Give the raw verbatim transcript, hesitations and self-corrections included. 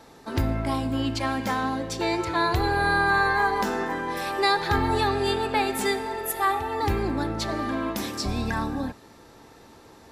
带你找到天堂，哪怕用一辈子才能完成，只要我